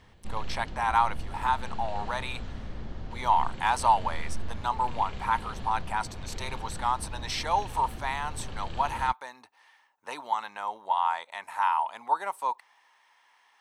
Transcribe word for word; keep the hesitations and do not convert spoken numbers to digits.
Go check that out if you haven't already. We are, as always, the number one Packers podcast in the state of Wisconsin, and the show for fans who know what happened, they want to know why and how. And we're going to focus...